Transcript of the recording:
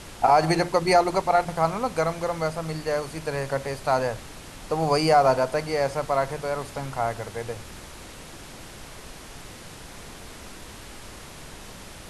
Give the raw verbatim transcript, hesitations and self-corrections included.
आज भी जब कभी आलू का पराठा खाना ना, गरम गरम वैसा मिल जाए, उसी तरह का टेस्ट आ जाए, तो वो वही याद आ जाता है कि ऐसा पराठे तो यार उस टाइम खाया करते थे।